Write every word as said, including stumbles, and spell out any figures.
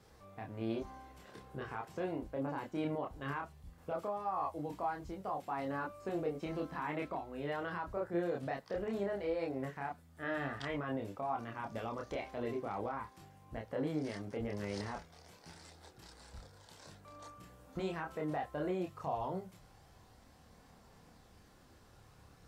แบบนี้นะครับซึ่งเป็นภาษาจีนหมดนะครับแล้วก็อุปกรณ์ชิ้นต่อไปนะครับซึ่งเป็นชิ้นสุดท้ายในกล่องนี้แล้วนะครับก็คือแบตเตอรี่นั่นเองนะครับอ่าให้มาหนึ่งก้อนนะครับเดี๋ยวเรามาแกะกันเลยดีกว่าว่าแบตเตอรี่เนี่ยมันเป็นยังไงนะครับนี่ครับเป็นแบตเตอรี่ของ